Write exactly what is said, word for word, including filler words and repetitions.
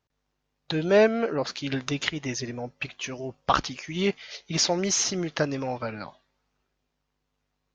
De même, lorsqu'il décrit des éléments picturaux particuliers, ils sont mis simultanément en valeur.